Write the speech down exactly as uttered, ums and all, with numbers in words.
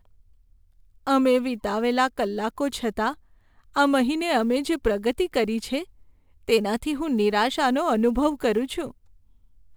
અમે વિતાવેલા કલાકો છતાં, આ મહિને અમે જે પ્રગતિ કરી છે, તેનાથી હું નિરાશાનો અનુભવ કરું છું.